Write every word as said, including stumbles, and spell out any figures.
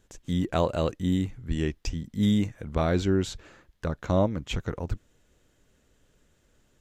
It's E L L E V A T E advisors dot com, and check out all the